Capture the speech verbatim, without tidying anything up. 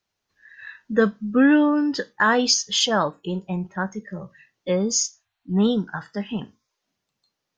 The Brunt Ice Shelf in Antarctica is named after him.